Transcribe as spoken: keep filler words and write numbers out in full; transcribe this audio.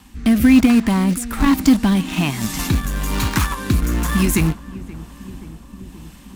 Everyday bags crafted by hand, using